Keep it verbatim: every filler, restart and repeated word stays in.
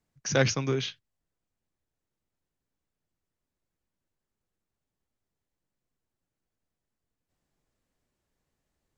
O que você acha que são dois?